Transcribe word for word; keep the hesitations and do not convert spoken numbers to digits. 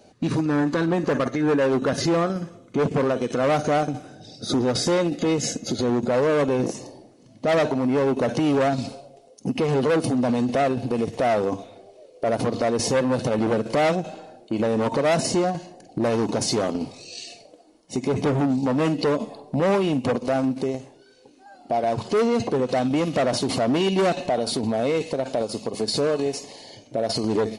y fundamentalmente a partir de la educación, que es por la que trabajan sus docentes, sus educadores, cada comunidad educativa, y que es el rol fundamental del Estado para fortalecer nuestra libertad y la democracia, la educación. Así que este es un momento muy importante para ustedes, pero también para sus familias, para sus maestras, para sus profesores, para sus directores.